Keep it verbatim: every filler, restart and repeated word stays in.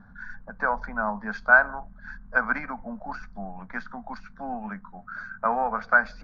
até ao final deste ano, abrir o concurso público. Este concurso público, a obra está estimada